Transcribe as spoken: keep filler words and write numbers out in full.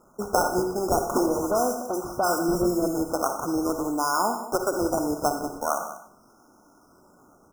to start reaching get creative and start using the needs of our community now differently than we've done before.